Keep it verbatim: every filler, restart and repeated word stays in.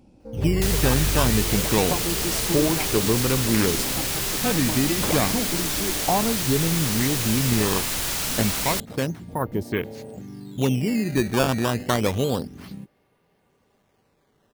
Here, don't find the control. Forged aluminum wheels, heavy-duty shocks, honor-winning rear-view mirror, and park-sense park assist. When you need to drive life by the horn,